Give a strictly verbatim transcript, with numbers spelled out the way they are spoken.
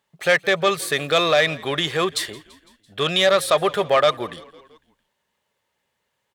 Inflatable single line ଗୁଡ଼ି ହେଉଛି ଦୁନିଆର ସବୁଠୁ ବଡ଼ ଗୁଡ଼ି ।